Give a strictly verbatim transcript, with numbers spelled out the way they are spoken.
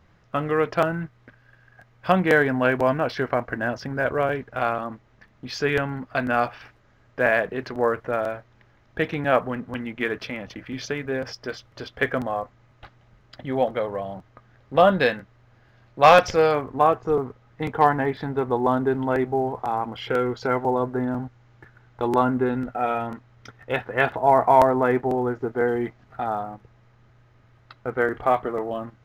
Ungareton. Hungarian label, I'm not sure if I'm pronouncing that right. Um, you see them enough that it's worth uh, picking up when, when you get a chance. If you see this, just, just pick them up. You won't go wrong. London. Lots of, lots of incarnations of the London label. I'm going to show several of them. The London um, F F R R label is a very, uh, a very popular one.